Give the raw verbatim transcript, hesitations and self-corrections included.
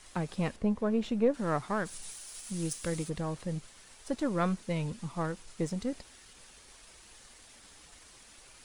I can't think why he should give her a harp, mused Bertie Godolphin. Such a rum thing, a harp, isn't it?